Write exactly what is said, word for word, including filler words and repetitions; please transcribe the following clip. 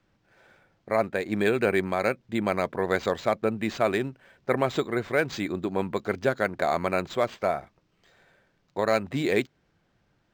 Rantai email dari Maret di mana Profesor Sutton disalin termasuk referensi untuk mempekerjakan keamanan swasta. Koran The Age